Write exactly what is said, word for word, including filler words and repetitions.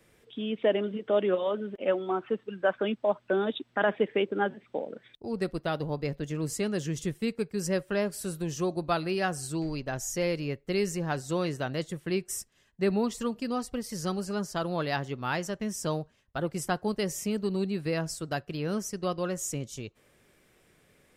que seremos vitoriosos, é uma sensibilização importante para ser feita nas escolas. O deputado Roberto de Lucena justifica que os reflexos do jogo Baleia Azul e da série treze Razões da Netflix demonstram que nós precisamos lançar um olhar de mais atenção para o que está acontecendo no universo da criança e do adolescente.